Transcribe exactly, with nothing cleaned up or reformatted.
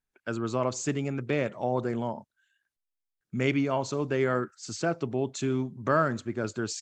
as a result of sitting in the bed all day long. Maybe also they are susceptible to burns because their